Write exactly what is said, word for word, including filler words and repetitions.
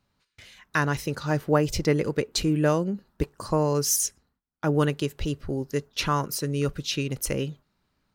And I think I've waited a little bit too long because I want to give people the chance and the opportunity